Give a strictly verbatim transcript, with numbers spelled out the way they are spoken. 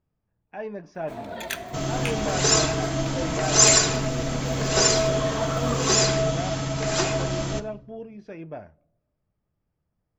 ay nagsabi, ang walang puri sa iba.